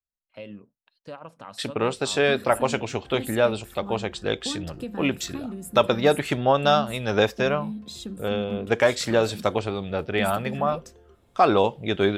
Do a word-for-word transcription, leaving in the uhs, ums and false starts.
حلو. تعرف تعصبني ξεπερνώστε τριακόσιες είκοσι οκτώ χιλιάδες οκτακόσια εξήντα έξι σύνολο. Πολύ ψηλά. Τα παιδιά του χειμώνα είναι δεύτερο. Ε, δεκαέξι χιλιάδες επτακόσια εβδομήντα τρία άνοιγμα. Καλό για το,